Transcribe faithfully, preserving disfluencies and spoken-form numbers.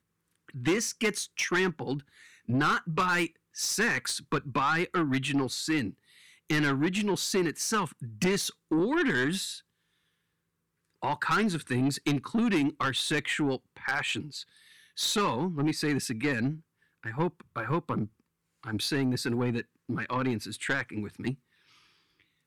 This gets trampled not by sex, but by original sin. And original sin itself disorders all kinds of things, including our sexual passions. So, let me say this again. I hope I hope I'm I'm saying this in a way that my audience is tracking with me.